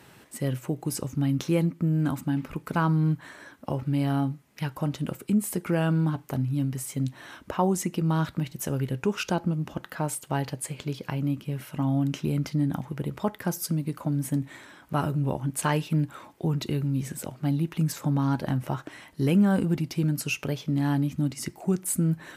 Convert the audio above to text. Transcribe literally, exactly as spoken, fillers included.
sehr Fokus auf meinen Klienten, auf mein Programm, auch mehr ja, Content auf Instagram, habe dann hier ein bisschen Pause gemacht, möchte jetzt aber wieder durchstarten mit dem Podcast, weil tatsächlich einige Frauen, Klientinnen auch über den Podcast zu mir gekommen sind, war irgendwo auch ein Zeichen und irgendwie ist es auch mein Lieblingsformat, einfach länger über die Themen zu sprechen, ja, nicht nur diese kurzen